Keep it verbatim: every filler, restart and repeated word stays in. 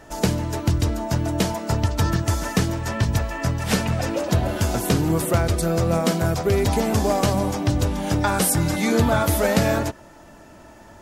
Through a fractal on a breaking wall, I see you, my friend.